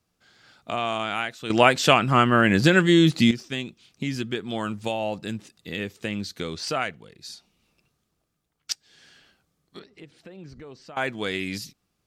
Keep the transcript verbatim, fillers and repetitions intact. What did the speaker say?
Uh, I actually like Schottenheimer in his interviews. Do you think he's a bit more involved in th- if things go sideways? If things go sideways,